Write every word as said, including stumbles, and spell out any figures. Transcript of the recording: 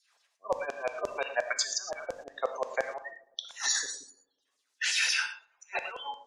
little bit of a little bit of nepotism. I put them in a couple of families.